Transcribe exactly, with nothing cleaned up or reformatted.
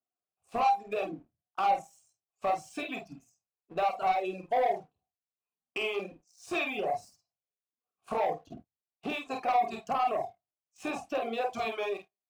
flag them as facilities that are involved in serious fraud. Hizi county tano system yetu ime